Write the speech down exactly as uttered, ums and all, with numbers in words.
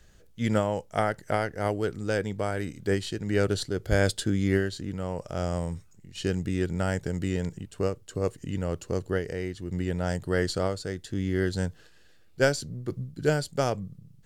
You know, I, I, I wouldn't let anybody, they shouldn't be able to slip past two years, you know. Um, you shouldn't be in ninth and be in twelfth, twelfth, you know, twelfth grade age wouldn't be in ninth grade. So I would say two years. And that's, that's about